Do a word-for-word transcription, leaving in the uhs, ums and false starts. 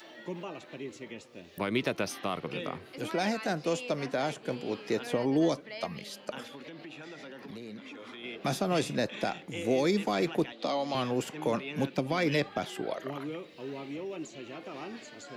Vai mitä tässä tarkoitetaan? Jos lähdetään tuosta, mitä äsken puhuttiin, että se on luottamista, niin mä sanoisin, että voi vaikuttaa omaan uskoon, mutta vain epäsuoraan.